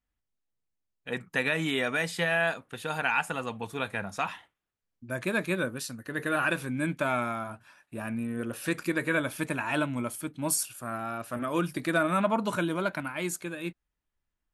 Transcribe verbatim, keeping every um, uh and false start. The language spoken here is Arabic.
انت جاي يا باشا في شهر عسل اظبطه لك انا، صح؟ ده كده كده يا باشا، انا كده كده عارف ان انت يعني لفيت كده كده لفيت العالم ولفيت مصر ف... فانا قلت كده انا انا برضو خلي بالك انا عايز كده ايه،